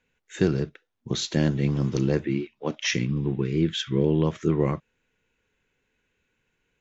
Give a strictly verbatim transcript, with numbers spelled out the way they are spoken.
Philip was standing on the levee watching the waves roll off the rock.